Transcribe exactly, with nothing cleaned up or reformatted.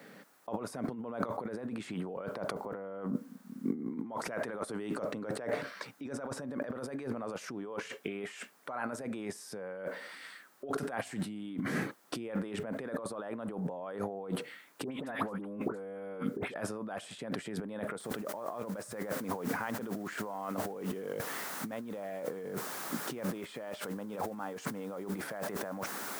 Abból a szempontból meg akkor ez eddig is így volt, tehát akkor max lehet tényleg azt, hogy végig kattingatják. Igazából szerintem ebben az egészben az a súlyos, és talán az egész uh, oktatásügyi kérdésben tényleg az a legnagyobb baj, hogy kénytelenek vagyunk, uh, és ez az adás is jelentős részben ilyenekről szólt, hogy arról beszélgetni, hogy hány pedagógus van, hogy uh, mennyire uh, kérdéses, vagy mennyire homályos még a jogi feltétel most